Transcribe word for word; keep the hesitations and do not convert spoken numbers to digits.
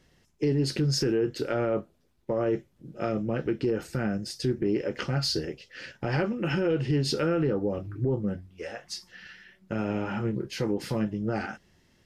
It is considered uh, by uh, Mike McGear fans to be a classic. I haven't heard his earlier one, Woman, yet. Uh, having trouble finding that.